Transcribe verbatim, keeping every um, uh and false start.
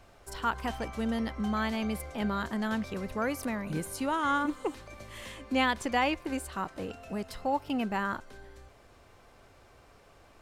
Heart Catholic Women. My name is Emma and I'm here with Rosemary. Yes, you are. Now, today for this Heartbeat, we're talking about